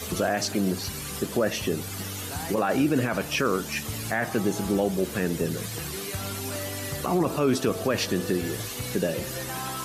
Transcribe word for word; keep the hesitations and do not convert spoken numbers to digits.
was asking this, the question, will I even have a church after this global pandemic? I want to pose to a question to you today.